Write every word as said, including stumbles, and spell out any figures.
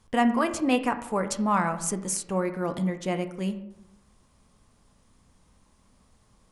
But I'm going to make up for it tomorrow, said the Story Girl energetically.